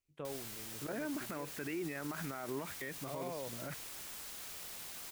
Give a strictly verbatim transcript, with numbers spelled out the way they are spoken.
طول لا يا عم احنا مبتدئين يا عم، احنا على الله حكايتنا خالص.